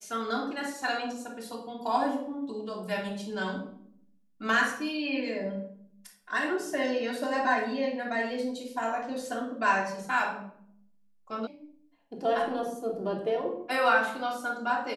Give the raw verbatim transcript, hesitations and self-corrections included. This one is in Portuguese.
não que necessariamente essa pessoa concorde com tudo, obviamente não, mas que, ai, não sei, eu sou da Bahia e na Bahia a gente fala que o santo bate, sabe? Quando Então acho que o nosso santo bateu. eu acho que o nosso santo bateu.